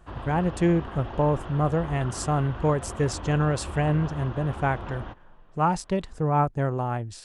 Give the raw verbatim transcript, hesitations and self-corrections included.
Gratitude of both mother and son towards this generous friend and benefactor lasted throughout their lives.